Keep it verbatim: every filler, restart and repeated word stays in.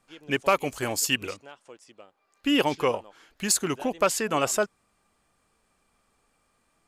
n'est pas compréhensible. Pire encore, puisque le cours passé dans la salle